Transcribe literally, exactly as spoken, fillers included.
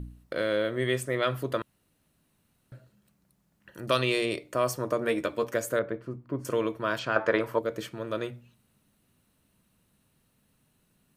ö, művész néven fut a... Dani, te azt mondtad még itt a podcast előtt, hogy tudsz róluk más háttérinfokat is mondani.